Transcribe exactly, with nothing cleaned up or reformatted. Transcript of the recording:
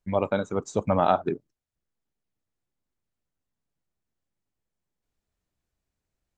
مرة تانية سافرت السخنة مع أهلي.